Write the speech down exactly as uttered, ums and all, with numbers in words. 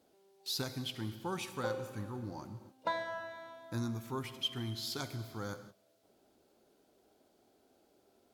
second string first fret with finger one, and then the first string second fret